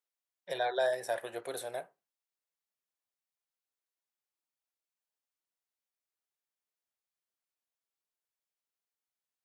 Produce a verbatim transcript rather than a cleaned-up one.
Él habla de desarrollo personal.